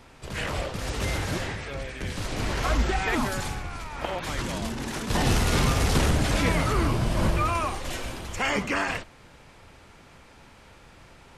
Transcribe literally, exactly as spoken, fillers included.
I'm down! Oh my god. Take it!